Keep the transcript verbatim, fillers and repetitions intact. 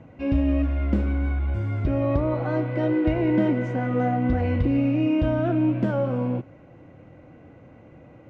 Doakan Denai selama di rantau.